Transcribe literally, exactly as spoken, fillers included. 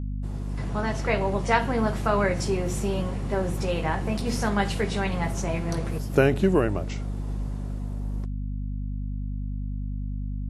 Well, that's great. Well, we'll definitely look forward to seeing those data. Thank you so much for joining us today. I really appreciate it. Thank you very much.